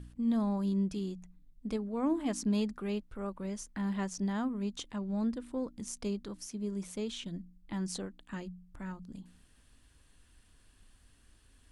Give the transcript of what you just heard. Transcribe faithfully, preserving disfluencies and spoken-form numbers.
No, indeed. The world has made great progress and has now reached a wonderful state of civilization, answered I proudly.